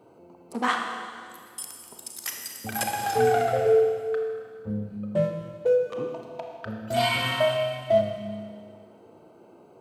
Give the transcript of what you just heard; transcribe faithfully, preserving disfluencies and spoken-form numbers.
走吧。